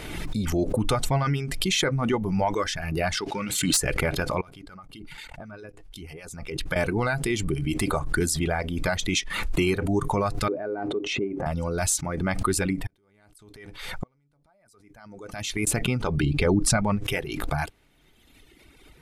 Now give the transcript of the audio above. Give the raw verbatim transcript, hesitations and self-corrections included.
ivókutat, valamint kisebb-nagyobb magas ágyásokon fűszerkertet alakítanak ki. Emellett kihelyeznek egy pergolát és bővítik a közvilágítást is. Térburkolattal ellátott sétányon lesz majd megközelíthető a játszótér, valamint a pályázati támogatás részeként a Béke utcában kerékpár